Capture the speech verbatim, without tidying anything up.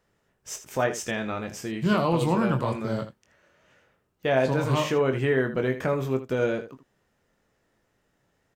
flight stand on it, so you yeah, can I was wondering about the, that. Yeah, it so doesn't how, show it here, but it comes with the